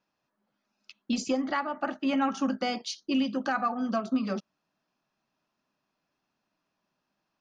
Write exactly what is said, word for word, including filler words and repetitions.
I si entrava per fi en el sorteig i li tocava un dels millors?